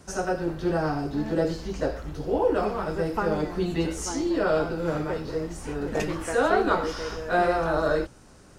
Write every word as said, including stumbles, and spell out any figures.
Ça va de, de, la, de, de la visite la plus drôle, hein, avec euh, Queen Betsy euh, de Mary Jane Davidson. Euh,